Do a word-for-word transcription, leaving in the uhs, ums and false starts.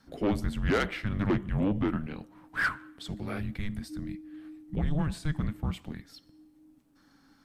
caused this reaction, and they're like, you're all better now. Whew, I'm so glad you gave this to me. Well, you weren't sick in the first place.